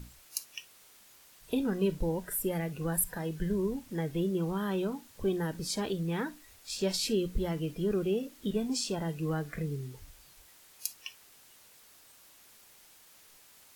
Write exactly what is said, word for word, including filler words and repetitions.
Ino ni box ya rangi wa sky blue na thiini wayo kwina mbica inya cia shape ya githiururi iria ni cia rangi wa green.